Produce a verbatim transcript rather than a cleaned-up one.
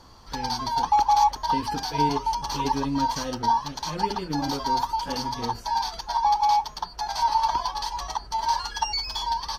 I used to play, play during my childhood. I, I really remember those childhood days.